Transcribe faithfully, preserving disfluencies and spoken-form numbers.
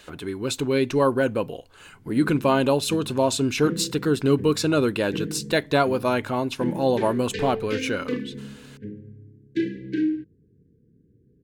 to be whisked away to our Redbubble, where you can find all sorts of awesome shirts, stickers, notebooks, and other gadgets decked out with icons from all of our most popular shows.